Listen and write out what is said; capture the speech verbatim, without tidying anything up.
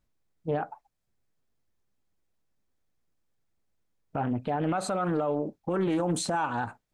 يا فاهمك، يعني مثلا لو كل يوم ساعة